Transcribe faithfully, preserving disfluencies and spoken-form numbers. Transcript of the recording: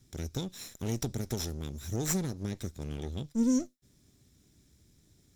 preto, ale je to preto, že mám hrozne rád Mikea Connellyho. Mm-hmm.